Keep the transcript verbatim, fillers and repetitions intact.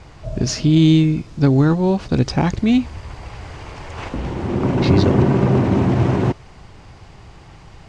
Is he the werewolf that attacked me? She's open.